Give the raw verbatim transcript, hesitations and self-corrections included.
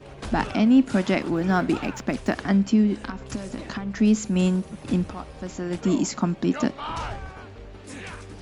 but any project will not be expected until after the country's main import facility is completed.